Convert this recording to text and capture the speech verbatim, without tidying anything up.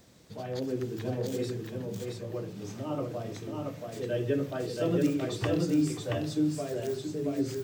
apply only to the general basic, general basic. What it does not apply to, not apply. It identifies some of the expenses that supervisors